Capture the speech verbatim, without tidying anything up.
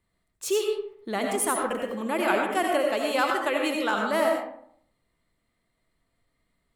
சீ, lunch சாப்பிடுறதுக்கு முன்னாடி அழுக்கா இருக்கிற கையையாவது கழுவி இருக்கலாம்ல.